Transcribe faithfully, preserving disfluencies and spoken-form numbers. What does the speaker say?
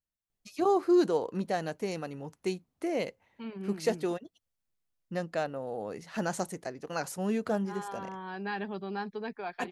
企業風土みたいなテーマに持っていって、うんうんうん、副社長になんかあの話させたりとか、なんかそういう感じですかね。ああ、なるほど。なんとなくわかり